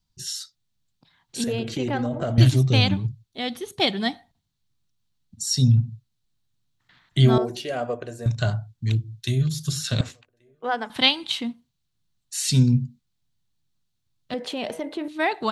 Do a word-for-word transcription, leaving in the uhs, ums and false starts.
isso. E Sendo ele que ele fica não tá no me desespero. ajudando. É o desespero, né? Sim, eu Nossa. odiava apresentar. Meu Deus do céu. Lá na frente, Sim, eu tinha, eu sempre tive vergonha.